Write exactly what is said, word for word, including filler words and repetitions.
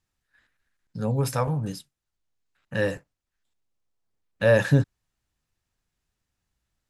Não gostavam mesmo. É, é.